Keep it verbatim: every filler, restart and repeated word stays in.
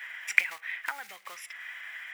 alebo kost